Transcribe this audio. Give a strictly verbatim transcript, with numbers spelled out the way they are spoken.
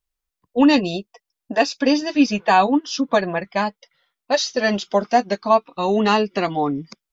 Una nit, després de visitar un supermercat, és transportat de cop a un altre món.